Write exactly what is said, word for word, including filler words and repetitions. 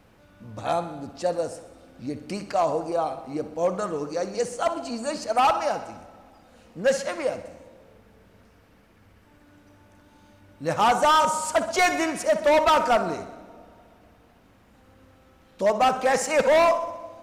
भंग, चरस, ये टीका हो गया, ये पाउडर हो गया, ये सब चीजें शराब में आती हैं, नशे में आती हैं। लिहाजा सच्चे दिल से तौबा कर ले। तौबा कैसे हो?